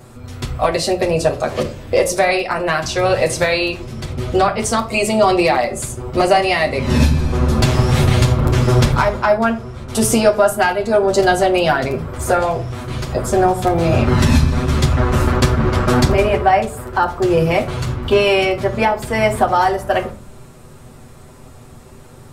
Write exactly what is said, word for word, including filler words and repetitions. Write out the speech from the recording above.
Audition पे नहीं चलता खुद. It's very unnatural, it's very not it's not pleasing on the eyes. मजा नहीं आया देखने. आई I want to see your personality और मुझे नजर नहीं आ रही. So it's a know from me. मेरी एडवाइस आपको ये है कि जब भी आपसे सवाल इस तरह